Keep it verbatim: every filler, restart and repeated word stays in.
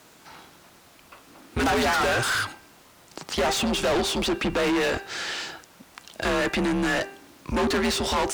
Weinig. Ja, soms wel. Soms heb je bij je uh, heb je een uh, motorwissel gehad